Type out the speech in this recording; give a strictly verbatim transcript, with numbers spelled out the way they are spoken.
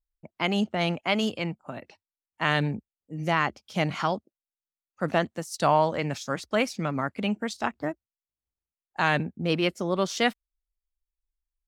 anything, any input um, that can help prevent the stall in the first place from a marketing perspective. Um, maybe it's a little shift